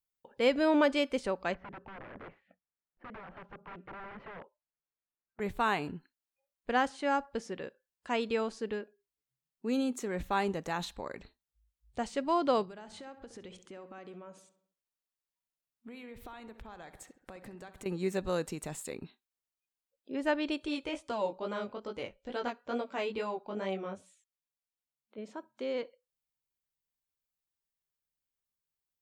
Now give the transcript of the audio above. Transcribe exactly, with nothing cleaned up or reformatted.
例文を交えて紹介するコーナーです。それでは早速いってみましょう。refine ブラッシュアップする、改良する。We need to refine the dashboard ダッシュボードをブラッシュアップする必要があります。We refine the product by conducting usability testing ユーザビリティテストを行うことでプロダクトの改良を行います。で、さて